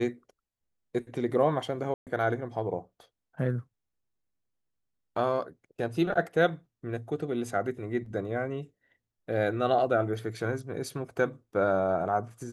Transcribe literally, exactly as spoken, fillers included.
الت- التليجرام عشان ده هو اللي كان عليه المحاضرات. حلو. اه كان في بقى كتاب من الكتب اللي ساعدتني جدا يعني، آه ان انا اقضي على البرفكشنزم، اسمه كتاب آه العادات